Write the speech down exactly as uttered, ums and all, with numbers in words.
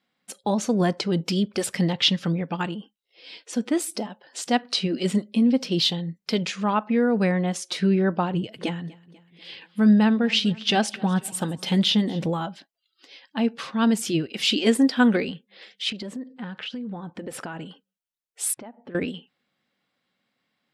It's also led to a deep disconnection from your body. So this step, step two, is an invitation to drop your awareness to your body again. Remember, she just wants some attention and love. I promise you, if she isn't hungry, she doesn't actually want the biscotti. Step three.